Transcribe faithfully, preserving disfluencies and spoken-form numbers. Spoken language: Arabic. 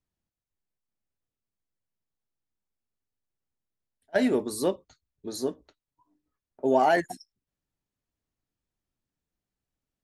ايوه بالظبط بالظبط. هو عايز.